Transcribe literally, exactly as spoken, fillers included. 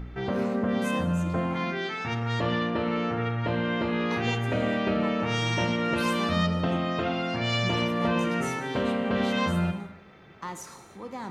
از خودم